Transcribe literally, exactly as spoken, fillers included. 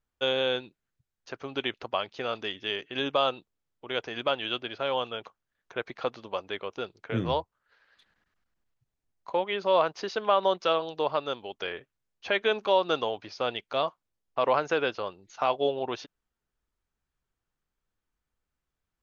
제품들이 더 많긴 한데 이제 일반 우리 같은 일반 유저들이 사용하는 그래픽 카드도 만들거든. 그래서 음. 거기서 한 칠십만 원 정도 하는 모델. 최근 거는 너무 비싸니까 바로 한 세대 전 사십으로 시...